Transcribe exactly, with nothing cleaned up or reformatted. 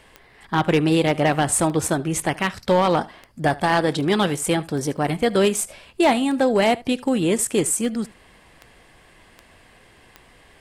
A primeira gravação do sambista Cartola, datada de mil novecentos e quarenta e dois, e ainda o épico e esquecido